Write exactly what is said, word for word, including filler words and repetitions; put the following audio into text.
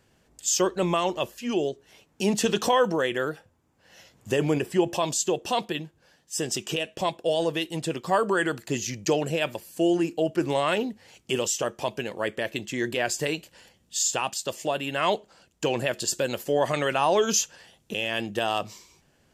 certain amount of fuel into the carburetor. Then when the fuel pump's still pumping, since it can't pump all of it into the carburetor because you don't have a fully open line, it'll start pumping it right back into your gas tank. Stops the flooding out. Don't have to spend the four hundred dollars. And uh,